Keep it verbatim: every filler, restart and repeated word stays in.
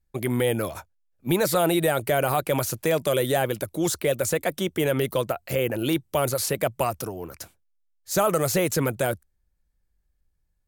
onkin menoa. Minä saan idean käydä hakemassa teltoille jääviltä kuskeilta sekä Kipinä Mikolta heidän lippaansa sekä patruunat. Saldona seitsemän täyttä.